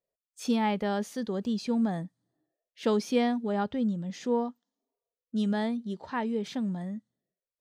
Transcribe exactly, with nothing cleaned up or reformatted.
亲爱的斯铎弟兄们，首先我要对你们说，你们已跨越圣门，